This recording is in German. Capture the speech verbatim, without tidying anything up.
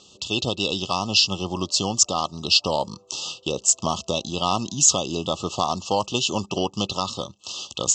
Vertreter der iranischen Revolutionsgarden gestorben. Jetzt macht der Iran Israel dafür verantwortlich und droht mit Rache. Das